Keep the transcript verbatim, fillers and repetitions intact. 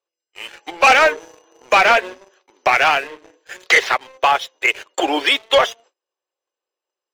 Varal, varal, varal, que zampaste crudito as